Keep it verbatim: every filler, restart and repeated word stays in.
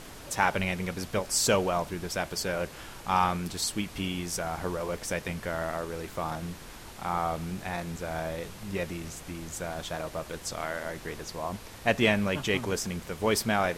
that's happening, I think, is built so well through this episode. Um, just Sweet Pea's uh, heroics, I think, are, are really fun. Um, and uh, yeah, these these uh, shadow puppets are, are great as well. At the end, like Jake listening to the voicemail, I